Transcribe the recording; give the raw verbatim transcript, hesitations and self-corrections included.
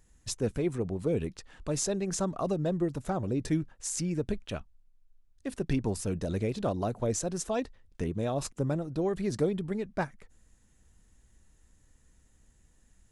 their favourable verdict by sending some other member of the family to see the picture. If the people so delegated are likewise satisfied, they may ask the man at the door if he is going to bring it back.